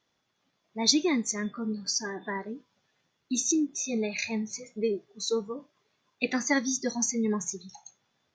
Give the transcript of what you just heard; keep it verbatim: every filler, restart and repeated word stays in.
La Gigantea Kosovari, I Inteligences de Kosovo, est un service de renseignement civil.